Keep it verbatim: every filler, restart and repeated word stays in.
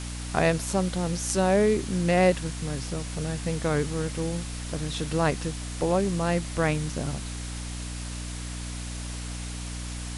I am sometimes so mad with myself when I think over it all that I should like to blow my brains out.